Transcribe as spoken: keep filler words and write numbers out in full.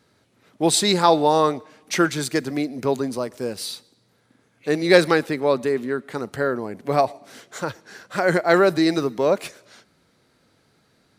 We'll see how long churches get to meet in buildings like this. And you guys might think, well, Dave, you're kind of paranoid. Well, I read the end of the book.